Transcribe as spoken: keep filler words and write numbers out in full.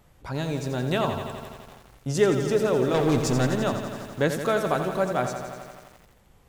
방향이지만요. 이제 이제서야 올라오고 있지만은요. 매수가에서 만족하지 마시,